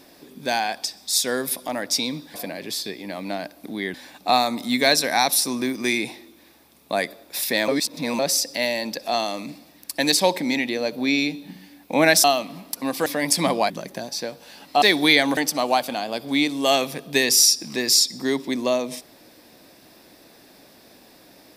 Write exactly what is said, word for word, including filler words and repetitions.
that serve on our team. And I just, you know, I'm not weird. Um, you guys are absolutely like family to us, and um, and this whole community. Like we, when I um, I'm referring to my wife like that. So uh, say we, I'm referring to my wife and I. Like we love this this group. We love.